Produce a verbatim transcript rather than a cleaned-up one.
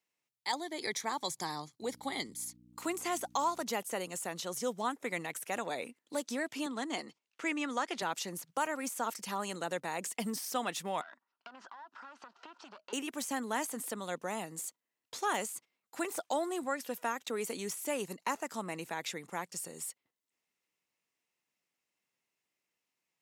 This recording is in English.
Elevate your travel style with Quince. Quince has all the jet-setting essentials you'll want for your next getaway, like European linen, premium luggage options, buttery soft Italian leather bags, and so much more. And is all priced at fifty to eighty percent less than similar brands. Plus, Quince only works with factories that use safe and ethical manufacturing practices.